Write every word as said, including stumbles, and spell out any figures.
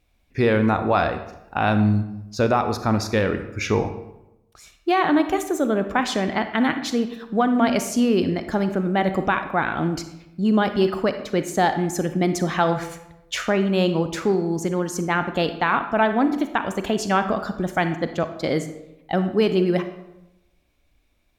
appear in that way. Um, so that was kind of scary for sure. Yeah, and I guess there's a lot of pressure, and, and actually one might assume that coming from a medical background, you might be equipped with certain sort of mental health training or tools in order to navigate that. But I wondered if that was the case. You know, I've got a couple of friends that are doctors, and weirdly we were